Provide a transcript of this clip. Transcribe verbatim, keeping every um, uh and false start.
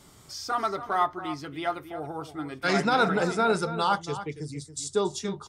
some of the properties of the other four horsemen. That he's not. He's not as obnoxious because he's still too